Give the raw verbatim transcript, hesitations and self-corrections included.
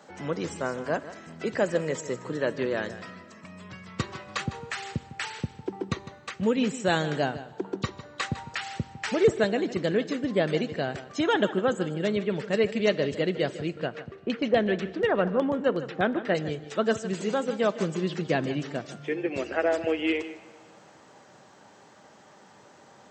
murisanga ikaze mwese kuri radiyo yanyu. Murisanga Murisanga ni ikiganiro cy'Ijwi rya Amerika kibanda ku bibazo binyuranye byo mu karere k'ibiyaga bigari bya Afurika. Ikiganiro gitumira abantu bo mu nzego zitandukanye bagasubiza ibibazo by'abakunzi b'Ijwi rya Amerika. Ndi mu ntara y'Umujyi